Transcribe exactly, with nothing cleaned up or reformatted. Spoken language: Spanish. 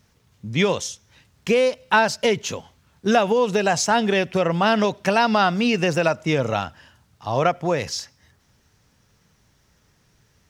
Dios, ¿qué has hecho? La voz de la sangre de tu hermano clama a mí desde la tierra. Ahora pues,